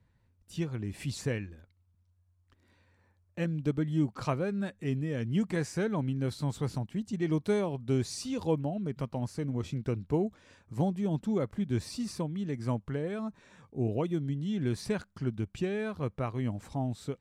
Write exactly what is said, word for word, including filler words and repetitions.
tire les ficelles. M W Craven est né à Newcastle en mille neuf cent soixante-huit. Il est l'auteur de six romans mettant en scène Washington Poe, vendus en tout à plus de six cent mille exemplaires. Au Royaume-Uni, Le Cercle de Pierre, paru en France